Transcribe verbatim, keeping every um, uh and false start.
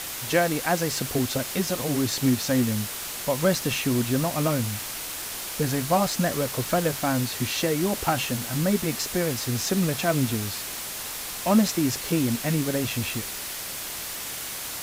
The journey as a supporter isn't always smooth sailing, but rest assured you're not alone. There's a vast network of fellow fans who share your passion and may be experiencing similar challenges. Honesty is key in any relationship.